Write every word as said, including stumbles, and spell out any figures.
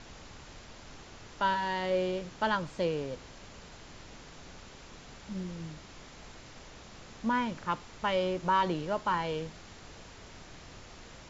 ไปฝรั่งเศสอืมไม่ครับไปบาหลีก็ไป